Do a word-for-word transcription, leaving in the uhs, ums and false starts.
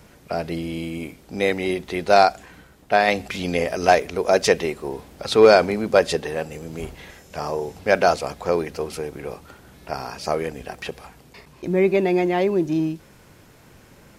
ဒီနေမြေဒေသတိုင်းပြည်နယ်အလိုက်လိုအပ်ချက်တွေကိုအစိုးရမိမိဘတ်ဂျက်တွေနဲ့မိမိဒါကိုမြတ်တာစွာခွဲဝေသုံးစွဲပြီးတော့ဒါဆောင်ရွက်နေတာဖြစ်ပါတယ်။ American နိုင်ငံသားရေးဝန်ကြီး